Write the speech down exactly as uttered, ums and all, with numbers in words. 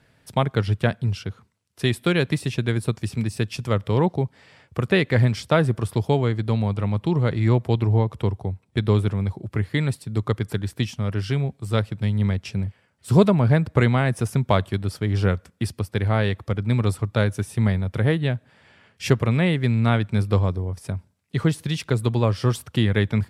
Смарка життя інших. Це історія тисяча дев'ятсот вісімдесят четвертого року про те, як агент Штазі прослуховує відомого драматурга і його подругу-акторку, підозрюваних у прихильності до капіталістичного режиму Західної Німеччини. Згодом агент приймається симпатією до своїх жертв і спостерігає, як перед ним розгортається сімейна трагедія, що про неї він навіть не здогадувався. І хоч стрічка здобула жорсткий рейтинг